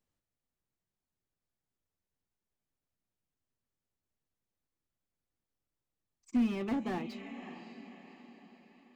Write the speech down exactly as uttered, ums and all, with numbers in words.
Sim, é verdade.